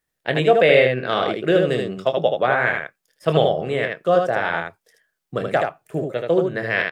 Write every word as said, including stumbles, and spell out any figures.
อันนี้ก็เป็นเอ่ออีกเรื่องหนึ่งเขาก็บอกว่าสมองเนี่ยก็จะเหมือนกับถูกกระตุ้นนะฮะ